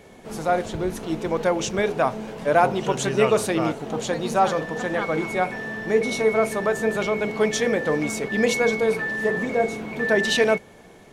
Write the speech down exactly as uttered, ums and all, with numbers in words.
Cezary Przybylski i Tymoteusz Myrda, radni poprzedniego sejmiku, poprzedni zarząd, poprzednia koalicja. My dzisiaj wraz z obecnym zarządem kończymy tę misję i myślę, że to jest, jak widać tutaj dzisiaj na